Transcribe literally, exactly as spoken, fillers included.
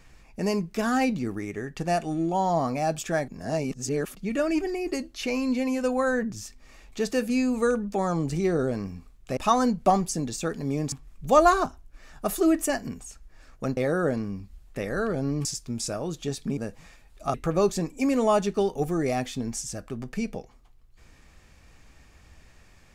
and then guide your reader to that long, abstract, you don't even need to change any of the words. Just a few verb forms here and the pollen bumps into certain immune systems. Voila! A fluid sentence. When there and there and system cells just need the uh, provokes an immunological overreaction in susceptible people.